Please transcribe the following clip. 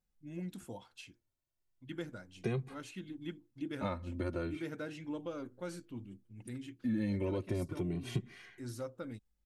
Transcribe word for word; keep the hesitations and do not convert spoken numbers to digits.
muito forte. Liberdade. Tempo? Eu acho que li- li- Ah, liberdade. liberdade. Liberdade engloba quase tudo, entende? E engloba Aquela tempo também. questão. Exatamente.